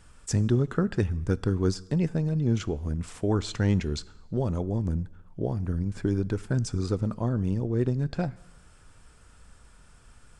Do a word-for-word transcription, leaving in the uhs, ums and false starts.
It seemed to occur to him that there was anything unusual in four strangers, one a woman, wandering through the defenses of an army awaiting attack.